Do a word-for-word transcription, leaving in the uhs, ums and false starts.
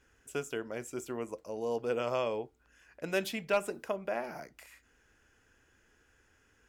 sister. My sister was a little bit of a hoe. And then she doesn't come back.